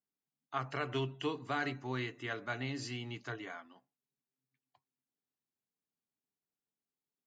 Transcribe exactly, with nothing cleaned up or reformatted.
Ha tradotto vari poeti albanesi in italiano.